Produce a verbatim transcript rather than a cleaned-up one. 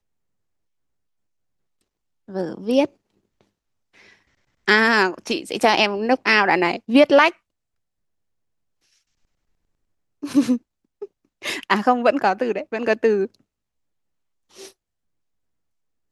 Vở viết. À, chị sẽ cho em knock out đoạn này. Viết lách. À không, vẫn có từ đấy, vẫn có từ.